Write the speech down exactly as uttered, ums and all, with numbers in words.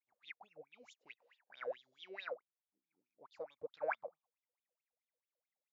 в якому місті є от саме потреба.